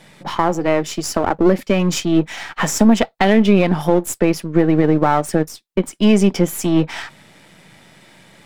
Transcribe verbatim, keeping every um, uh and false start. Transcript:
positive. She's so uplifting. She has so much energy and holds space really, really well. So it's it's easy to see